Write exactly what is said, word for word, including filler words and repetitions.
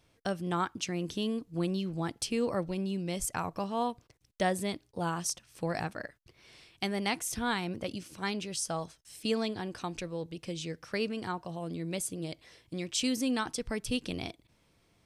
of not drinking when you want to or when you miss alcohol doesn't last forever. And the next time that you find yourself feeling uncomfortable because you're craving alcohol and you're missing it and you're choosing not to partake in it,